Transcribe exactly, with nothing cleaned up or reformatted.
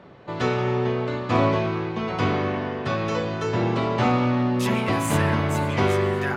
J S Sounds Music.